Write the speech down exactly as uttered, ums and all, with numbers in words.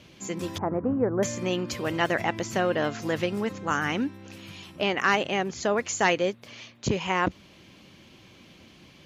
Cindy Kennedy. You're listening to another episode of Living with Lyme, and I am so excited to have